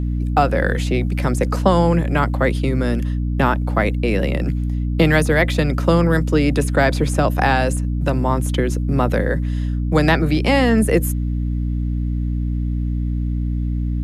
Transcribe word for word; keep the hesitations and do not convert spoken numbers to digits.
other. She becomes a clone, not quite human, not quite alien. In Resurrection, Clone Ripley describes herself as the monster's mother. When that movie ends, it's